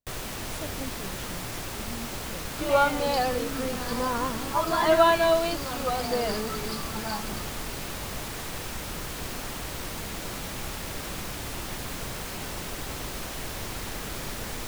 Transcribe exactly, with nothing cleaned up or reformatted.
You a Merry Christmas. I wanna wish you a Merry Christmas.